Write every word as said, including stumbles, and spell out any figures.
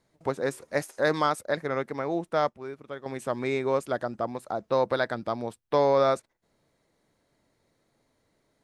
Pues es, es, es más el género que me gusta, pude disfrutar con mis amigos, la cantamos a tope, la cantamos todas.